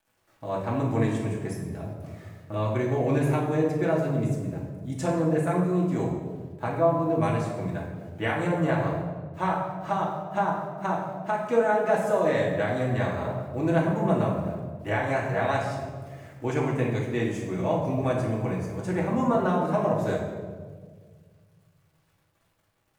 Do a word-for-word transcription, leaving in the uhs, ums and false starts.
어, 단문 보내주시면 좋겠습니다. 어, 그리고 오늘 사 부에 특별한 손님이 있습니다. 이천 년대 쌍둥이 듀오 반가운 분들 많으실 겁니다. 량현양아 하하하하 학교를 안 갔어의 량현양아 오늘은 한 분만 나옵니다. 량야 량아씨 모셔볼 테니까 기대해 주시고요. 궁금한 질문 보내주세요. 어차피 한 분만 나와도 상관없어요.